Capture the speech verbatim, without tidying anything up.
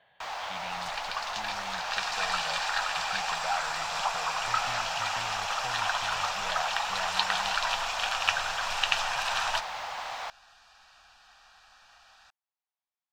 heating, cooling system to keep the batteries in cold. They do, they do in the fully cooled. Yeah, yeah, you don't need that.